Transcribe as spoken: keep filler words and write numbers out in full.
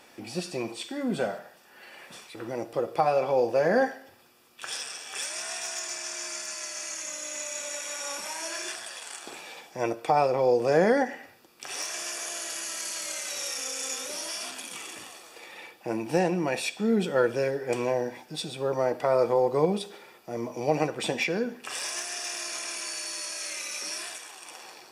existing screws are. So we're going to put a pilot hole there. And a pilot hole there. And then my screws are there and there. This is where my pilot hole goes. I'm one hundred percent sure.